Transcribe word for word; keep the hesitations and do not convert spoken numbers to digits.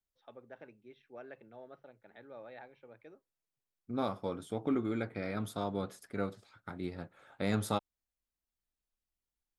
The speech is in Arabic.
اصحابك دخل الجيش وقال لك ان هو مثلا كان حلو او اي حاجه شبه كده؟ لا خالص، هو كله بيقول لك هي ايام صعبه وتفتكرها وتضحك عليها. ايام صعبه.